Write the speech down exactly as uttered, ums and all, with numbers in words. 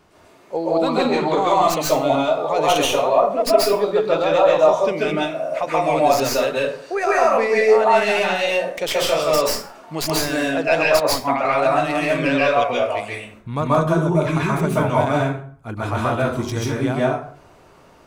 وذنب البرتقال وهذه الشغلات بنفس الوقت يبقى إذا أخذت من حضر مواد زائدة ويا ربي أنا يعني كشخص مسلم أدعي الله سبحانه وتعالى أن يمن العراق والعراقيين. مركز الحافظ النعمان المحلات التجارية